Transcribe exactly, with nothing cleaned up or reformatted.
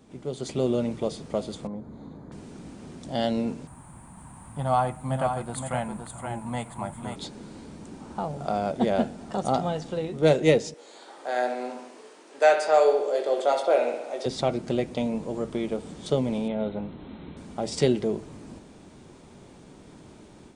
It was a slow learning process for me. And you know, I met you know, up with this friend, with this friend who makes my flutes. How? Uh, yeah. Customized uh, flutes? Well, yes. And that's how it all transpired. And I just started collecting over a period of so many years, and I still do.